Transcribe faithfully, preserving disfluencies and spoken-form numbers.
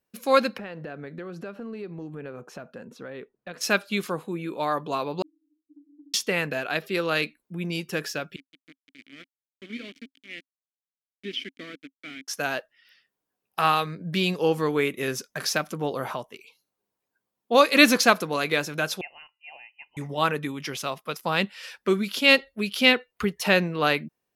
before the pandemic, there was definitely a movement of acceptance, right? Accept you for who you are, blah, blah, blah. I understand that. I feel like we need to accept people. But we also can't disregard the facts that um, being overweight is acceptable or healthy. Well, it is acceptable, I guess, if that's what you want to do with yourself, but fine. But we can't, we can't pretend like